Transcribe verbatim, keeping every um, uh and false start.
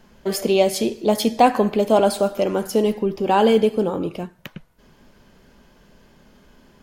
austriaci, la città completò la sua affermazione culturale ed economica.